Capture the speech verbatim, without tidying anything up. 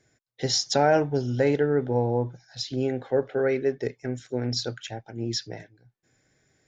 His style would later evolve as he incorporated the influence of Japanese manga.